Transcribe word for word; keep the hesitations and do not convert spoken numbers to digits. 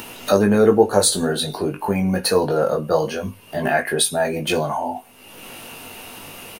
Other notable customers include Queen Matilda of Belgium and actress Maggie Gyllenhaal.